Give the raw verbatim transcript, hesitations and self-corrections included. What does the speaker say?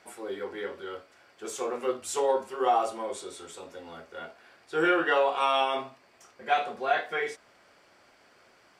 Hopefully you'll be able to just sort of absorb through osmosis or something like that. So here we go. Um, I got the black face.